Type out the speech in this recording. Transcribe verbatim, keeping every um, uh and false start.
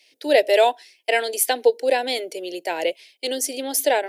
Le strutture però erano di stampo puramente militare e non si dimostrarono